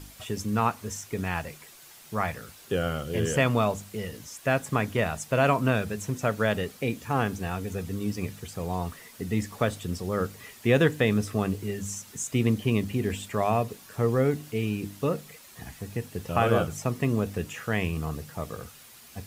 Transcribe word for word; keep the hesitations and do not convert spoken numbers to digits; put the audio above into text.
is not the schematic writer. Yeah, yeah and yeah. Sam Wells is. That's my guess, but I don't know. But since I've read it eight times now, because I've been using it for so long, it, these questions lurk. The other famous one is Stephen King and Peter Straub co-wrote a book. I forget the title oh, yeah. of it. Something with a train on the cover. I